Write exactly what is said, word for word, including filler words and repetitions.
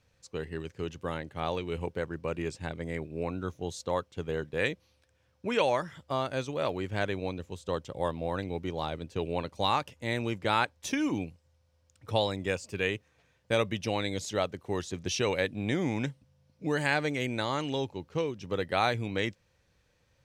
Claire here with Coach Brian Kiley. We hope everybody is having a wonderful start to their day. We are uh, as well. We've had a wonderful start to our morning. We'll be live until one o'clock, and we've got two calling guests today that'll be joining us throughout the course of the show. At noon, we're having a non-local coach, but a guy who made